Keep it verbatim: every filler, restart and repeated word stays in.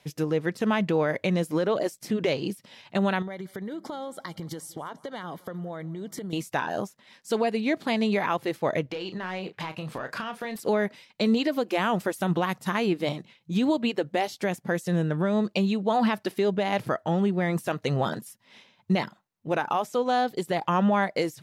delivered to my door in as little as two days. And when I'm ready for new clothes, I can just swap them out for more new to me styles. So whether you're planning your outfit for a date night, packing for a conference, or in need of a gown for some black tie event, you will be the best dressed person in the room and you won't have to feel bad for only wearing something once. Now, what I also love is that Armoire is